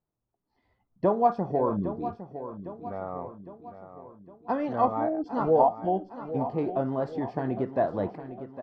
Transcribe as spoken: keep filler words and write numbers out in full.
Don't watch a horror movie. Don't watch a horror movie. Don't watch a horror movie. Don't watch a horror movie. I mean, a horror's not awful in case unless you're trying to get that like